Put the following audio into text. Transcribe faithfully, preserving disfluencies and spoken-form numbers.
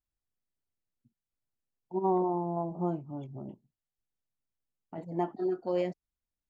ああ、はいはいはい。あ、じゃあなかなかお安い。